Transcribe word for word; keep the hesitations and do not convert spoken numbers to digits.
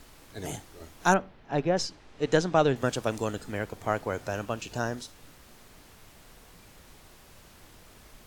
Anyway, I don't. I guess it doesn't bother me much if I'm going to Comerica Park, where I've been a bunch of times.